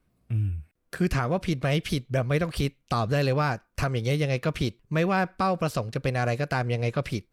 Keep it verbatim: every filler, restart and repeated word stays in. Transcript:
อืมคือถามว่าผิดไหมผิดแบบไม่ต้องคิดตอบได้เลยว่าทำอย่างเงี้ยยังไงก็ผิดไม่ว่าเป้าประสงค์จะเป็นอะไรก็ตามยังไงก็ผิด